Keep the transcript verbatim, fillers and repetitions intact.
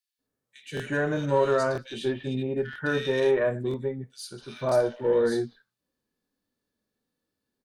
The German motorized division needed per day and moving the supplies lorries.